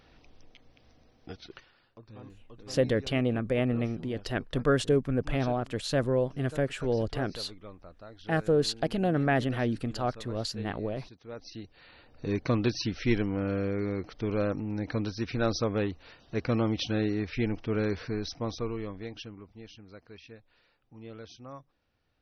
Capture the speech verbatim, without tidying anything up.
said D'Artagnan, abandoning the attempt to burst open the panel after several ineffectual attempts. Athos, I cannot imagine how you can talk to us in that way. Kondycji firm, które, kondycji finansowej, ekonomicznej firm, których sponsorują w większym lub mniejszym zakresie Unię Leszno.